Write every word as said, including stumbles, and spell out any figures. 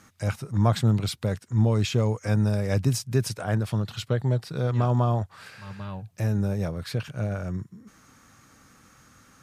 Echt maximum respect. Een mooie show. En uh, ja, dit, dit is het einde van het gesprek met uh, ja. Mau Mau. Mau Mau. En uh, ja, wat ik zeg... Uh,